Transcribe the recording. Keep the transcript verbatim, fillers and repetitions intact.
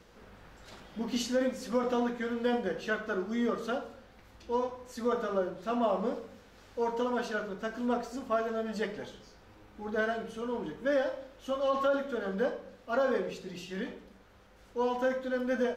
Bu kişilerin sigortalılık yönünden de şartları uyuyorsa o sigortaların tamamı ortalama şartına takılmaksızın faydalanabilecekler. Burada herhangi bir sorun olmayacak. Veya son altı aylık dönemde ara vermiştir iş yeri. O altı aylık dönemde de